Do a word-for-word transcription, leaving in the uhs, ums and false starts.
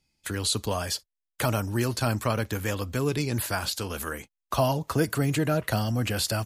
Real supplies. Count on real-time product availability and fast delivery. Call, click Grainger dot com, or just stop